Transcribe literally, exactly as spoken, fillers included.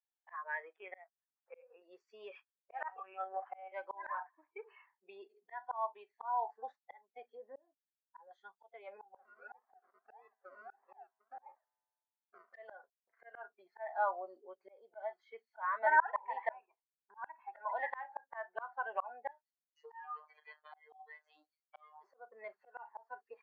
بعد كده يسيح ويلا حاجه جوه. ده طبعا بيدفعوا فلوس قد كده علشان خاطر يعملوا الفيلر. الفيلر بيفرقع وتلاقيه بقى الشيف عمل التقليد. لما اقولك عارفه بتاعت جعفر العمده، بسبب ان الفيلر حصل فيه